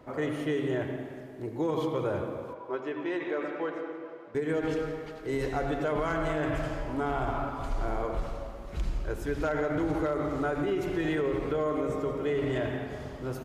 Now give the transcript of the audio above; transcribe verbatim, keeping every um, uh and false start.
крещения Господа. Но теперь Господь берет и обетование на э, Святаго Духа на весь период до наступления